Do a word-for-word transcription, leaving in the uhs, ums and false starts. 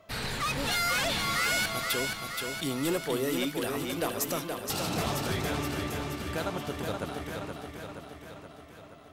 അച്ചോ അച്ചോ ഇങ്ങനെ പോയ ഈ ഗ്രാമത്തിന്റെ അവസ്ഥ. കടമറ്റത്ത് കത്തൽ